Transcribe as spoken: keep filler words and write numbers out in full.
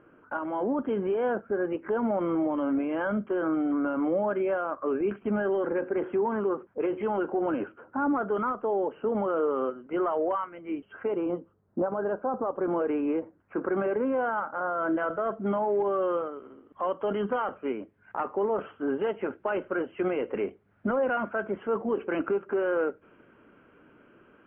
Am avut ideea să ridicăm un monument în memoria victimelor represiunilor regimului comunist. Am adunat o sumă de la oamenii suferinți, ne-am adresat la primărie și primăria ne-a dat nouă autorizații, acolo zece paisprezece metri. Noi eram satisfăcuți prin cât că